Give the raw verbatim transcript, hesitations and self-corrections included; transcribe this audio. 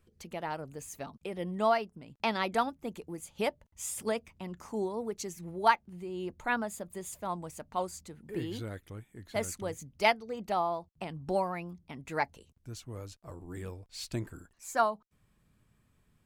to get out of this film. It annoyed me. And I don't think it was hip, slick, and cool, which is what the premise of this film was supposed to be. Exactly, exactly. This was deadly dull and boring and drecky. This was a real stinker. So